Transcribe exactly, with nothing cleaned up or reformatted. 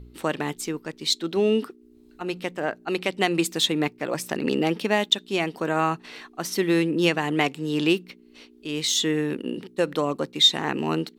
formációkat is tudunk, amiket, a, amiket nem biztos, hogy meg kell osztani mindenkivel, csak ilyenkor a, a szülő nyilván megnyílik, és ö, több dolgot is elmond.